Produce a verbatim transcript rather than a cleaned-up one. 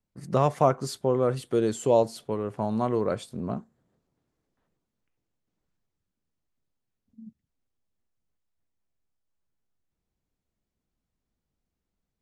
Daha farklı sporlar, hiç böyle su altı sporları falan, onlarla uğraştın mı?